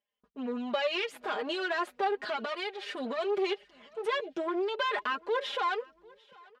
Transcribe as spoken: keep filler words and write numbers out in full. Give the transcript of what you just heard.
মুম্বাইয়ের স্থানীয় রাস্তার খাবারের সুগন্ধের যা দুর্নিবার আকর্ষণ!